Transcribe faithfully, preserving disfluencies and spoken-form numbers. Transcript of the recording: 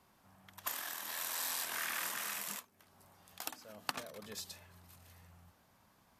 So that will just